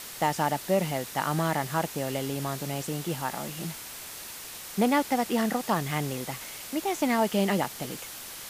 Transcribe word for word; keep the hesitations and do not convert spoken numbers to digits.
Tää saada pörheyttä Amaran hartioille liimaantuneisiin kiharoihin. Ne näyttävät ihan rotan hänniltä. Mitä sinä oikein ajattelit?